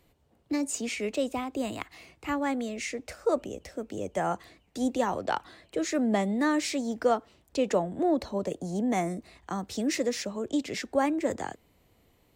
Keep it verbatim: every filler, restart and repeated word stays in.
那其实这家店呀，它外面是特别特别的低调的，就是门呢是一个这种木头的移门啊、呃，平时的时候一直是关着的。